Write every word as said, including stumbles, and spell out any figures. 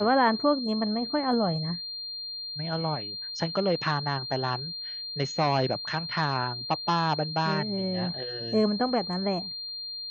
แต่ว่าร้านพวกนี้มันไม่ค่อยอร่อยนะไม่อร่อยฉันก็เลยพานางไปร้านในซอยแบบข้างทางป้าๆเบ้านๆอย่างเงี้ยออเออเออมันต้องแบบนั้นแหละ